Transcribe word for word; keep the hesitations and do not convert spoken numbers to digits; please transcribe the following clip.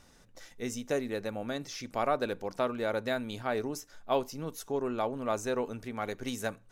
Ezitările de moment și paradele portarului arădean Mihai Rus au ținut scorul la unu la zero în prima repriză.